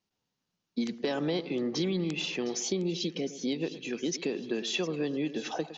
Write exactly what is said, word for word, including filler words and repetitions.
Il permet une diminution significative du risque de survenue de fracture.